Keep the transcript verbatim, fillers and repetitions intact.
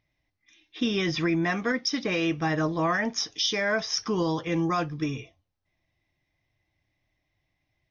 He is remembered today by the Lawrence Sheriff School in Rugby.